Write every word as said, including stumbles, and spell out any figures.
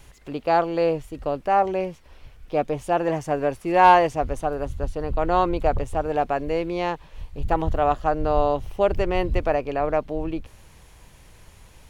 explicarles y contarles que a pesar de las adversidades, a pesar de la situación económica, a pesar de la pandemia, estamos trabajando fuertemente para que la obra pública